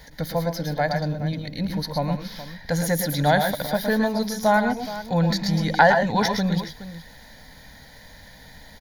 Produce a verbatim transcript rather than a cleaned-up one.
bevor wir zu den weiteren Infos kommen, das ist jetzt so die Neuverfilmung sozusagen und die alten ursprünglich